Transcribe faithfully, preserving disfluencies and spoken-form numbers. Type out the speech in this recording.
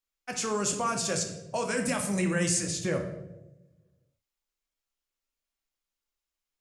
Natural response just, oh, they're definitely racist too.